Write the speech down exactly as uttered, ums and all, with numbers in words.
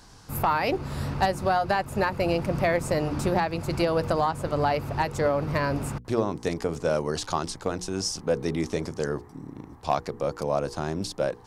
Fine as well. That's nothing in comparison to having to deal with the loss of a life at your own hands. People don't think of the worst consequences, but they do think of their pocketbook a lot of times. But